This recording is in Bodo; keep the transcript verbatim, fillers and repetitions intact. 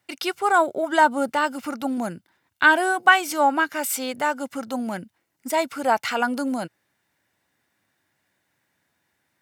खिरखिफोराव अब्लाबो दागोफोर दंमोन आरो बायजोआव माखासे दागोफोर दंमोन जायफोरा थालांदोंमोन।